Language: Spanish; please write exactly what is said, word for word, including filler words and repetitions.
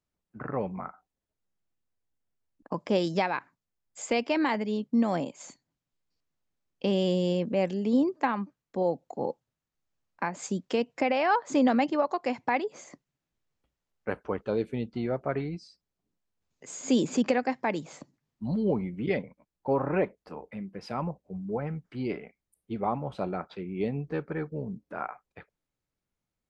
Roma. Ok, ya va. Sé que Madrid no es. Eh, Berlín tampoco. Así que creo, si no me equivoco, que es París. Respuesta definitiva, París. Sí, sí creo que es París. Muy bien, correcto. Empezamos con buen pie. Y vamos a la siguiente pregunta.